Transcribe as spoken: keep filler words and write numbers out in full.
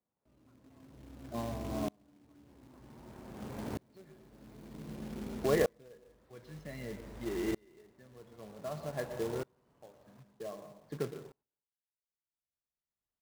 嗯，我也是，我之前也也也也见过这种，我当时还觉得好神奇啊，这个